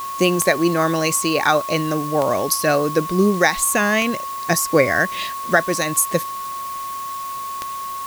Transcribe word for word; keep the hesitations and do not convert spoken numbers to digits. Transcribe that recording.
things that we normally see out in the world. So the blue rest sign, a square, represents the